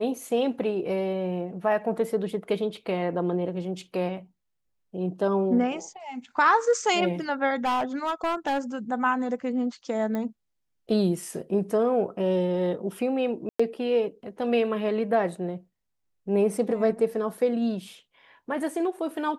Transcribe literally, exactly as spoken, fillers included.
nem sempre é, vai acontecer do jeito que a gente quer, da maneira que a gente quer. Então, Nem sempre. Quase sempre, é, na verdade, não acontece do- da maneira que a gente quer, né? isso. Então, é, o filme meio que é também uma realidade, né? Nem sempre vai É. ter final feliz. Mas assim, não foi final